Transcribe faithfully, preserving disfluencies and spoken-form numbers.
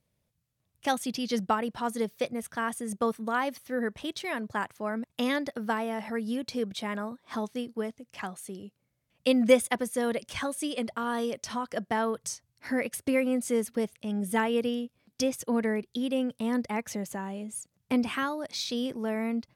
Kelsey teaches body-positive fitness classes both live through her Patreon platform and via her YouTube channel, Healthy with Kelsey. In this episode, Kelsey and I talk about her experiences with anxiety, disordered eating and exercise, and how she learned